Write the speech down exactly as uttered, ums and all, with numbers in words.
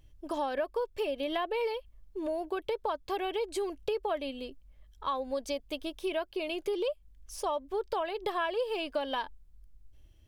ଘରକୁ ଫେରିଲା ବେଳେ ମୁଁ ଗୋଟେ ପଥରରେ ଝୁଣ୍ଟି ପଡ଼ିଲି, ଆଉ ମୁଁ ଯେତିକି କ୍ଷୀର କିଣିଥିଲି, ସବୁ ତଳେ ଢାଳି ହେଇଗଲା ।